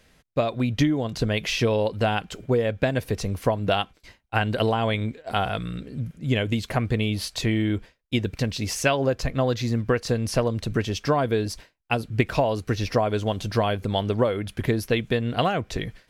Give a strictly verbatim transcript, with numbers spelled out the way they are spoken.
but we do want to make sure that we're benefiting from that and allowing um, you know, these companies to either potentially sell their technologies in Britain, sell them to British drivers, as because British drivers want to drive them on the roads because they've been allowed to.